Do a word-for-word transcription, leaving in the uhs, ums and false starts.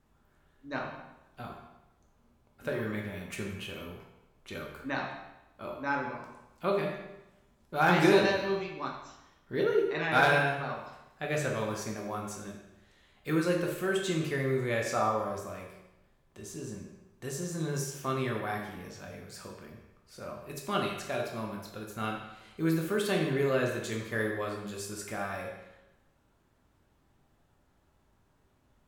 No. Oh. I thought you were making a Truman Show joke. No. Oh. Not at all. Okay. Well, I'm I good. saw that movie once. Really? And I uh, well. I guess I've only seen it once, and it, it was like the first Jim Carrey movie I saw where I was like, this isn't this isn't as funny or wacky as I was hoping. So it's funny, it's got its moments, but it's not. It was the first time you realized that Jim Carrey wasn't just this guy